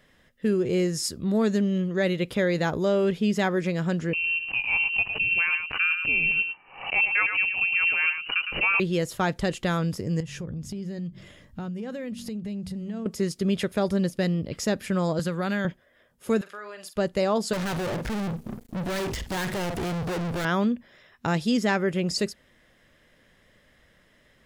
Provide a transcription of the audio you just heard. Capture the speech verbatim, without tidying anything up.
who is more than ready to carry that load. He's averaging one hundred. He has five touchdowns in this shortened season. Um, the other interesting thing to note is Demetric Felton has been exceptional as a runner for the Bruins, but they also have a, a pretty bright backup in Britton Brown. Uh, he's averaging six.